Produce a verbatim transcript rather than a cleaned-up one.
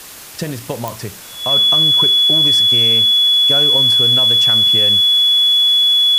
Turn this bookmark to. I would unquip all this gear, go onto another champion,